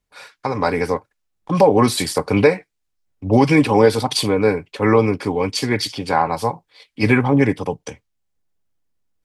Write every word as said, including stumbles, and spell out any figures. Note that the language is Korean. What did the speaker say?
하는 말이. 그래서 한 번 오를 수 있어. 근데 모든 경우에서 합치면은 결론은 그 원칙을 지키지 않아서 잃을 확률이 더 높대.